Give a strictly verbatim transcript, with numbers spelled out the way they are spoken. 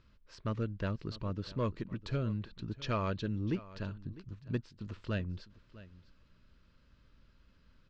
Smothered doubtless by the smoke, it returned to the charge and leaped out into the midst of the flames.